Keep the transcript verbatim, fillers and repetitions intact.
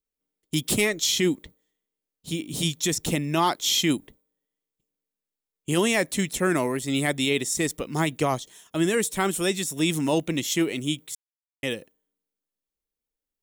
He can't shoot. He he just cannot shoot. He only had two turnovers and he had the eight assists, but my gosh. I mean, there was times where they just leave him open to shoot and he hit it.